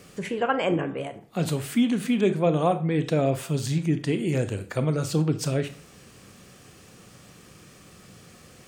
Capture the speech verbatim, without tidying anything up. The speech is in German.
so viel daran ändern werden. Also viele, viele Quadratmeter versiegelte Erde. Kann man das so bezeichnen?